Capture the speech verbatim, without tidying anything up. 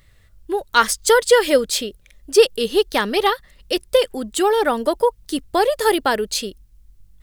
ମୁଁ ଆଶ୍ଚର୍ଯ୍ୟ ହେଉଛି ଯେ ଏହି କ୍ୟାମେରା ଏତେ ଉଜ୍ଜ୍ୱଳ ରଙ୍ଗକୁ କିପରି ଧରିପାରୁଛି!